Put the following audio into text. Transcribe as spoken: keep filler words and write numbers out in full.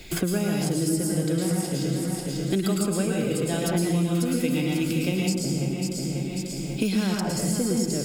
the rails in a similar direction, and got away with it without anyone proving anything against him. He had a sinister